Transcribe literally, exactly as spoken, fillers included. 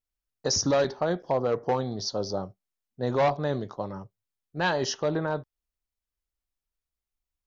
اسلایدهای پاورپوینت می سازم. نگاه نمی کنم. نه اشکالی نداره.